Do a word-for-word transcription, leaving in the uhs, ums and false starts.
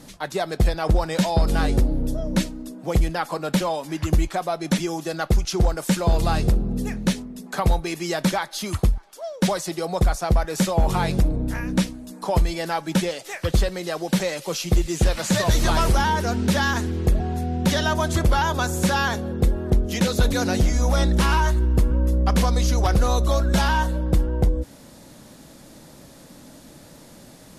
I dear me pen, I want it all night. When you knock on the door, me the Mika baby build and I put you on the floor like, come on baby, I got you. Boys said your mokas about this all high. Call me and I'll be there. The chairman I will pay, cause she did deserve a soft life. Baby, you're my ride or die. Girl, I want you by my side. You know, so girl, now you and I, I promise you I no go lie.